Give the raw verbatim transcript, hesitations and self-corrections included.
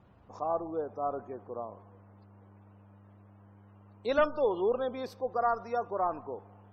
बुखार हुए तारक कुरान। इल्म तो हुजूर ने भी इसको करार दिया कुरान को।